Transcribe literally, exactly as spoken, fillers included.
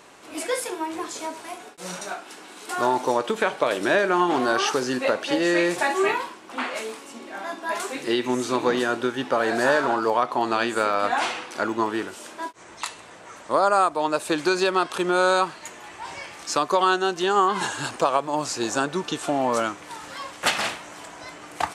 Est-ce que c'est moi le marché après? Donc on va tout faire par email, hein. On a choisi le papier. Et ils vont nous envoyer un devis par email, on l'aura quand on arrive à, à Luganville. Voilà, bon, on a fait le deuxième imprimeur. C'est encore un Indien, hein. Apparemment c'est les hindous qui font... Voilà.